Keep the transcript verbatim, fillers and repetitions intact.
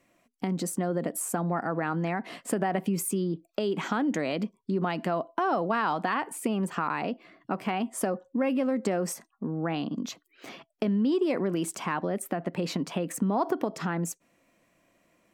And just know that it's somewhere around there, so that if you see eight hundred, you might go, oh, wow, that seems high. Okay, so regular dose range. Immediate release tablets that the patient takes multiple times